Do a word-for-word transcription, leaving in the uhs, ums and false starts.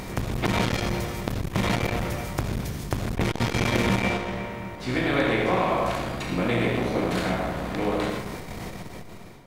ชีวิตในวัยเด็กก็เหมือนในเด็กทุกคนนะครับโลด